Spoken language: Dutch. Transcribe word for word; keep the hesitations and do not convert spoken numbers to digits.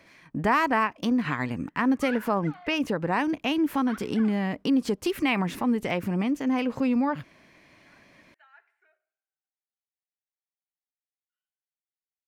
Dada in Haarlem. Aan de telefoon Peter Bruin, een van de in, uh, initiatiefnemers van dit evenement. Een hele goede morgen.